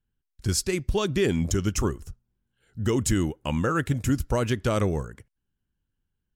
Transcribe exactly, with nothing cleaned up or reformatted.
To stay plugged in to the truth, go to American Truth Project dot org.